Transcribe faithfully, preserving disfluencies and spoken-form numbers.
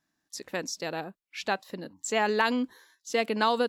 Sequenz, der da stattfindet. Sehr lang, sehr genau wird